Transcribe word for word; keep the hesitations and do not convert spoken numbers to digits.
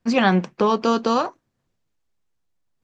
Funcionando todo, todo, todo.